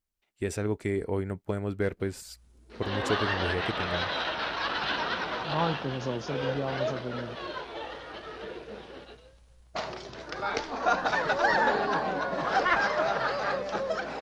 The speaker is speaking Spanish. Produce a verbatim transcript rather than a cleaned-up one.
Y es algo que hoy no podemos ver, pues, por mucha tecnología que tengamos. Ay, pues nosotros algún día vamos a tener.